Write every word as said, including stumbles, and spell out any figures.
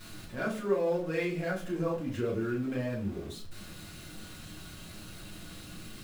After all, they have to help each other in the man rules.